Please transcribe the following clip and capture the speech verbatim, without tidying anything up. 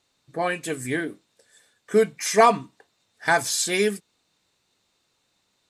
point of view. Could Trump have saved